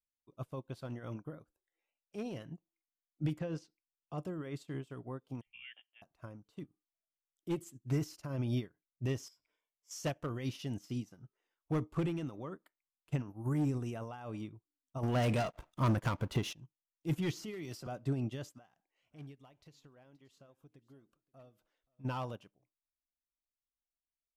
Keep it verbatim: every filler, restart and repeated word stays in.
a focus on your own growth. And because other racers are working at that time too. It's this time of year, this separation season, where putting in the work can really allow you a leg up on the competition. If you're serious about doing just that, and you'd like to surround yourself with a group of knowledgeable,